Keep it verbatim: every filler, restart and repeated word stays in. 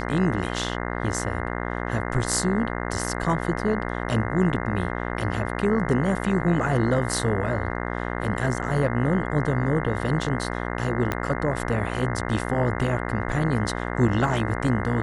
English, he said, have pursued, discomfited, and wounded me, and have killed the nephew whom I loved so well. And as I have none other mode of vengeance, I will cut off their heads before their companions who lie within those